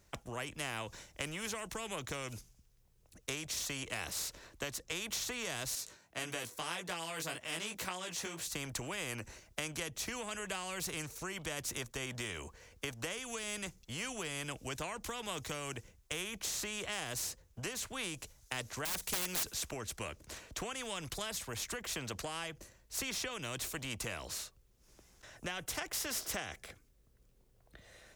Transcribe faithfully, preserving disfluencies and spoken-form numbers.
right now and use our promo code H C S. That's H C S, and bet five dollars on any college hoops team to win and get two hundred dollars in free bets if they do. If they win, you win with our promo code H C S this week at DraftKings Sportsbook. twenty-one plus restrictions apply. See show notes for details. Now, Texas Tech.